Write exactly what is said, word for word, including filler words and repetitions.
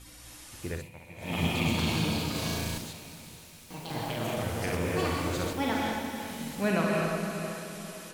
¿Quieres? Bueno. Bueno.